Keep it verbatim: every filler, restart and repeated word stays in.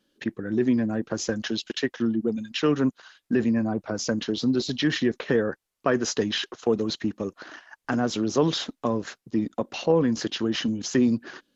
People are living in I P A S centres, particularly women and children living in I P A S centres, and there's a duty of care by the state for those people. And as a result of the appalling situation we've seen,